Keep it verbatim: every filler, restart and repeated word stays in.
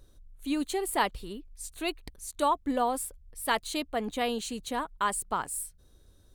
फ्युचरसाठी strict stop loss सातशे पंच्याऐंशीच्या आसपास.